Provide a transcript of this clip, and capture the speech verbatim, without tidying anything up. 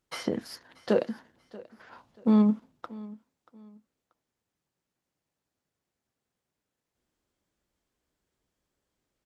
是，对，对，嗯，嗯，嗯。